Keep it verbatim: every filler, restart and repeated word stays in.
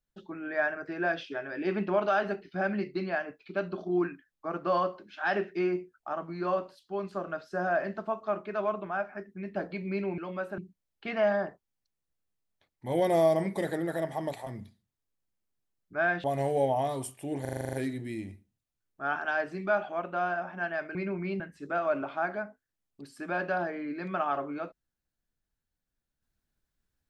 كل يعني ما تقلقش يعني الايفنت برضه عايزك تفهم لي الدنيا يعني تيكيتات دخول جردات مش عارف ايه عربيات سبونسر نفسها انت فكر كده برضه معايا في حته ان انت هتجيب مين ومين لهم مثلا كده يعني. ما هو انا انا ممكن اكلمك انا محمد حمدي. ماشي. طبعا هو معاه اسطول هيجي بيه. ما احنا عايزين بقى الحوار ده احنا هنعمل مين ومين سباق ولا حاجه والسباق ده هيلم العربيات